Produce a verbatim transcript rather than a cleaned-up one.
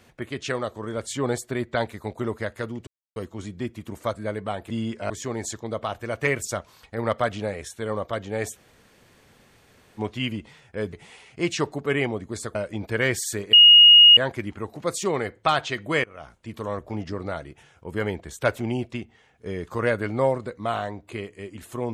perché c'è una correlazione stretta anche con quello che è accaduto ai cosiddetti truffati dalle banche. Di questione in seconda parte. La terza è una pagina estera, una pagina estera motivi eh, e ci occuperemo di questo uh, interesse e anche di preoccupazione. Pace e guerra, titolano alcuni giornali, ovviamente Stati Uniti, eh, Corea del Nord, ma anche eh, il fronte